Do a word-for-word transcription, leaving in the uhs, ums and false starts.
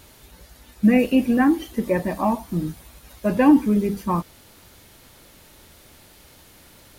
They eat lunch together often, but don't really talk.